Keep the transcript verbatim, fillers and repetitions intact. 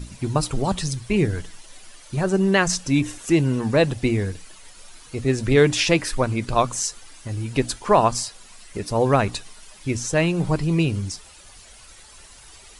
You must watch his beard. He has a nasty, thin, red beard. If his beard shakes when he talks, and he gets cross, it's all right. He is saying what he means.